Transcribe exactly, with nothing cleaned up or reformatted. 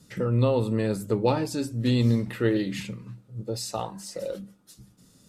"Sure knows me as the wisest being in creation," the sun said.